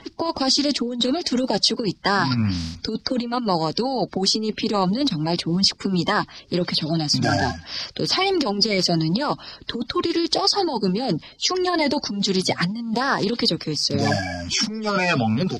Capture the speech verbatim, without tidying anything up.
흙과 과실의 좋은 점을 두루 갖추고 있다. 음. 도토리만 먹어도 보신이 필요 없는 정말 좋은 식품이다. 이렇게 적어놨습니다. 네. 또 산림경제에서는요. 도토리를 쪄서 먹으면 흉년에도 굶주리지 않는다. 이렇게 적혀있어요. 네. 흉년에 먹는 도토리.